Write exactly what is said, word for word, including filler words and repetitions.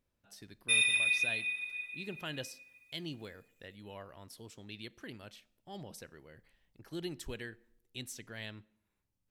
to the growth of our site. You can find us anywhere that you are on social media, pretty much almost everywhere, including Twitter, Instagram,